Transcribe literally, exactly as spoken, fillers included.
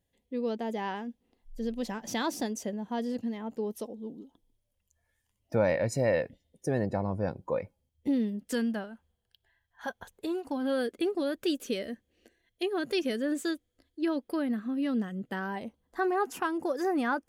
如果大家就是不想想要省钱的话，就是可能要多走路了。对，而且这边的交通费很贵。嗯，真的。英国的英国的地铁，英国的地铁真的是又贵然后又难搭哎。他们要穿过，就是你要